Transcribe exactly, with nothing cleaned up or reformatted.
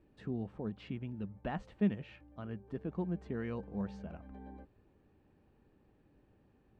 tool for achieving the best finish on a difficult material or setup.